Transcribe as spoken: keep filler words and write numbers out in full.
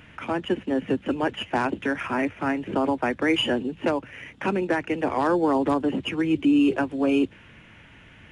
consciousness, it's a much faster, high, fine, subtle vibration. So coming back into our world, all this three D of weight,